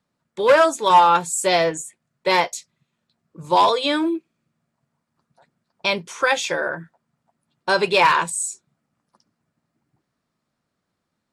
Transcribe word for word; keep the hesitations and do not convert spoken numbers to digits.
Boyle's law says that volume and pressure of a gas